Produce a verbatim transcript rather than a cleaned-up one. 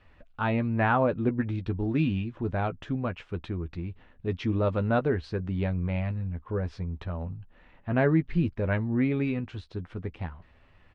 "I am now at liberty to believe, without too much fatuity, that you love another," said the young man in a caressing tone, "and I repeat that I am really interested for the Count."